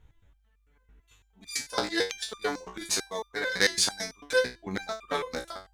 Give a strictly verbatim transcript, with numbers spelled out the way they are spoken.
Bisitariek historia murgiltzeko aukera ere izanen dute gune natural honetan.